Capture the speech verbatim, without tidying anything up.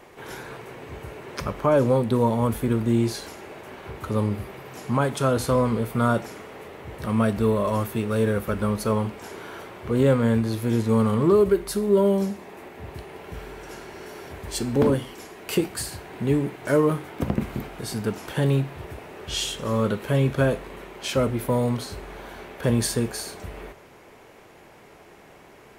I probably won't do an on feed of these because I might try to sell them. If not, I might do an on feed later if I don't sell them. But yeah, man, this video's going on a little bit too long. It's your boy Kicks New Era. This is the penny, uh, the penny pack Sharpie foams, penny six.